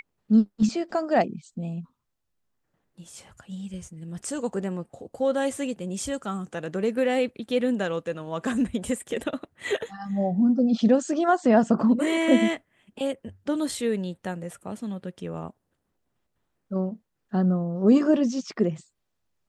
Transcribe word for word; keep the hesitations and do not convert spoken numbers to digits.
にしゅうかんぐらいですね。にしゅうかんいいですね。まあ、中国でもこ広大すぎてにしゅうかんあったらどれぐらい行けるんだろうってのもわかんないんですけど。あー、もう本当に広すぎますよ、あそこ。ねえ。え、どの州に行ったんですかその時は？とあの、ウイグル自治区です。